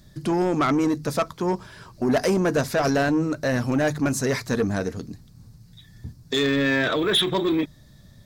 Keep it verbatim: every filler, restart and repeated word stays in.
مع مين اتفقتوا ولأي مدى فعلا هناك من سيحترم هذه الهدنة؟ أولا شو فضل من